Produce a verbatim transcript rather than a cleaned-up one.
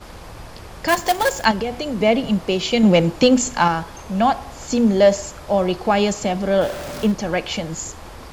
Customers are getting very impatient when things are not seamless or require several interactions.